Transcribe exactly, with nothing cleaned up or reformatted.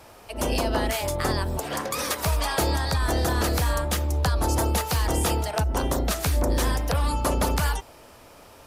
Que llevaré a la jungla. Jungla, la, la, la, la. Vamos a tocar sin derrapa. La trompa, papá.